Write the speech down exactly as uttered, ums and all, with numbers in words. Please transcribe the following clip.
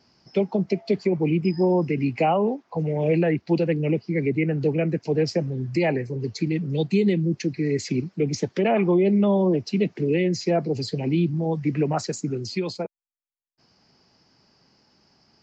todo el contexto geopolítico delicado, como es la disputa tecnológica que tienen dos grandes potencias mundiales, donde Chile no tiene mucho que decir. Lo que se espera del gobierno de Chile es prudencia, profesionalismo, diplomacia silenciosa.